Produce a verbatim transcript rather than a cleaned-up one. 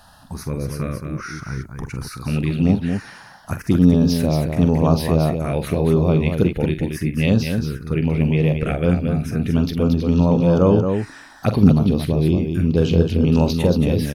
Osvada sa už aj počas komunizmu. Aktívne sa k nemu hlásia a oslavujú aj niektorí politici dnes, ktorí možno mieria práve na sentiment spojený s minulou érou. Ako vnímate oslavy em dé žé v minulosti a dnes?